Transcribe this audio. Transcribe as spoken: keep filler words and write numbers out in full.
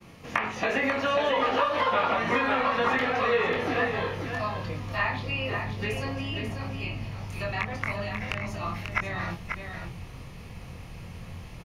잘생겼죠? 잘생겼지? Actually, recently, recently, the members told members of their